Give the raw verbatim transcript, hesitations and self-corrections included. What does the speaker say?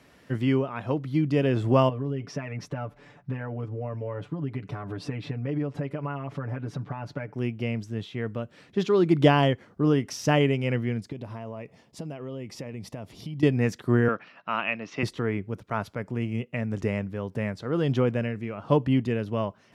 Review. I hope you did as well. Really exciting stuff there with Warren Morris. Really good conversation. Maybe he'll take up my offer and head to some Prospect League games this year, but just a really good guy, really exciting interview, and it's good to highlight some of that really exciting stuff he did in his career uh, and his history with the Prospect League and the Danville Dance. So I really enjoyed that interview. I hope you did as well.